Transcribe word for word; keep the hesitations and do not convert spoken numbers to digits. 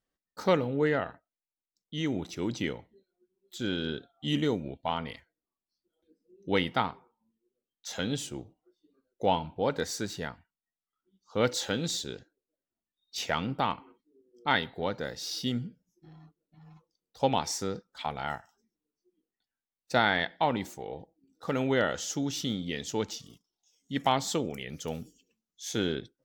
克伦威尔一五九九至一六五八年，伟大、成熟、广博的思想和诚实、强大、爱国的心。托马斯·卡莱尔在奥利弗·克伦威尔书信演说集一八四五年中是